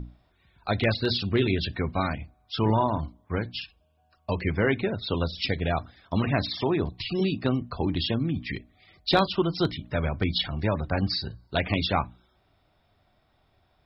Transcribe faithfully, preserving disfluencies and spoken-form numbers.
I guess this really is a goodbye. So long, Rich. Okay, very good. So let's check it out. 我们看所有听力跟口语的一些秘诀。加粗的字体代表被强调的单词。来看一下